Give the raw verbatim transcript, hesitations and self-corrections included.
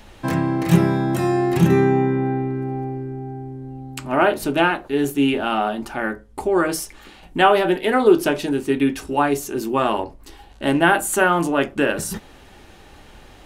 All right, so that is the uh, entire chorus. Now we have an interlude section that they do twice as well. And that sounds like this.